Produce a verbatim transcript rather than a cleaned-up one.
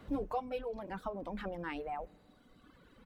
หนูก็ไม่รู้เหมือนกันค่ะหนูต้องทำยังไงแล้ว